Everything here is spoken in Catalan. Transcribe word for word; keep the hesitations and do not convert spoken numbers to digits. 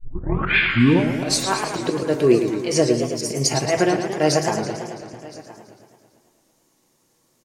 Es fa a títol gratuït, és a dir, sense rebre res a canvi.